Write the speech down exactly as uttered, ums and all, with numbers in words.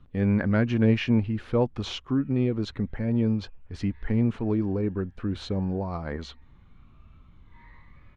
In imagination he felt the scrutiny of his companions as he painfully labored through some lies.